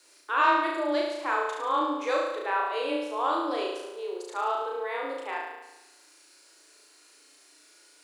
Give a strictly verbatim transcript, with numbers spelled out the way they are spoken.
I recollect how Tom joked about Abe's long legs when he was toddling round the cabin.